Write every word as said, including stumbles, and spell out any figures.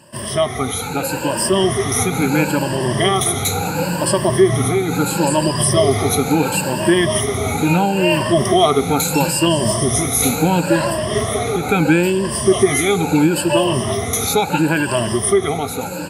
chapas da situação, que simplesmente eram homologadas. A chapa verde veio direcionar uma opção ao torcedor descontente, que não concorda com a situação que o clube se encontra, e também pretendendo com isso dar um choque de realidade, um freio de arrumação.